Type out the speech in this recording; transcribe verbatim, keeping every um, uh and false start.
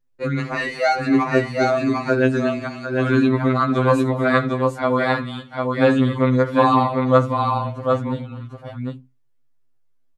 لازم يكون عنده بصمة ولا عنده بصمة أو يعني أو لازم يكون لازم يكون بصمة عنده رسمي. فاهمني؟